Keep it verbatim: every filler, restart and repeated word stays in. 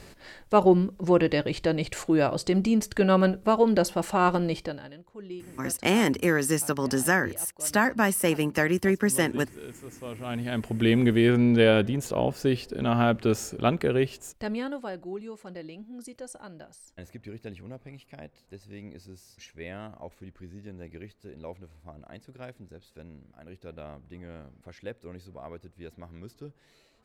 Warum wurde der Richter nicht früher aus dem Dienst genommen? Warum das Verfahren nicht an einen Kollegen... And irresistible desserts. Start by saving thirty-three percent with... Es ist wahrscheinlich ein Problem gewesen der Dienstaufsicht innerhalb des Landgerichts. Damiano Valgoglio von der Linken sieht das anders. Es gibt die richterliche Unabhängigkeit, deswegen ist es schwer, auch für die Präsidien der Gerichte in laufende Verfahren einzugreifen, selbst wenn ein Richter da Dinge verschleppt oder nicht so bearbeitet, wie er es machen müsste.